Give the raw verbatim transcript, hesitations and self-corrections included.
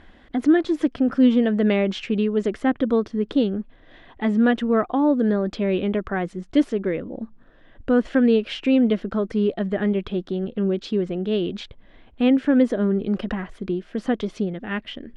As much as the conclusion of the marriage treaty was acceptable to the king, as much were all the military enterprises disagreeable, both from the extreme difficulty of the undertaking in which he was engaged, and from his own incapacity for such a scene of action.